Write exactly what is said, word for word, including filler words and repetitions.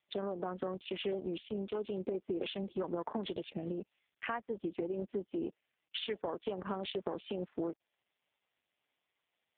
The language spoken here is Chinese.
争论当中，其实女性究竟对自己的身体有没有控制的权利，她自己决定自己是否健康，是否幸福，